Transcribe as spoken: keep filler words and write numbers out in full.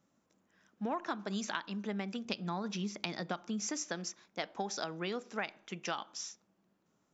More companies are implementing technologies and adopting systems that pose a real threat to jobs.